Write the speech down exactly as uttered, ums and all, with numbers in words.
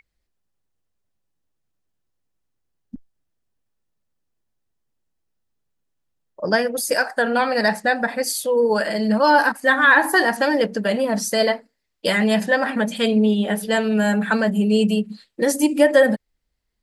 والله بصي، اكتر نوع من الافلام بحسه اللي هو افلام، عارفه الافلام اللي بتبقى ليها رساله. يعني افلام احمد حلمي، افلام محمد هنيدي، الناس دي بجد انا